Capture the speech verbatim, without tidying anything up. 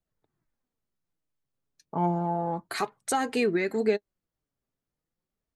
어, 갑자기 외국에